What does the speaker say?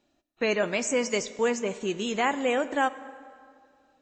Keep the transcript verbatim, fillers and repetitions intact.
Pero meses después decidí darle otra